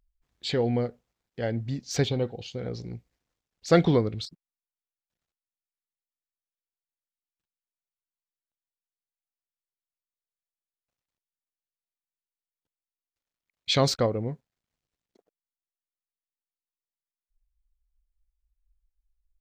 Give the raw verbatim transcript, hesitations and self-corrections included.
şey olma yani bir seçenek olsun en azından. Sen kullanır mısın? Şans kavramı.